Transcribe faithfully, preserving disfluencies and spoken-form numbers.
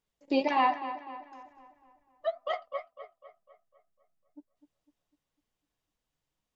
Respirar.